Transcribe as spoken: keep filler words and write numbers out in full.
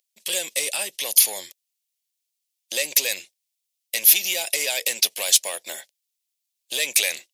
Prem A I-platform. Lenklen, NVIDIA A I Enterprise Partner. Lenklen,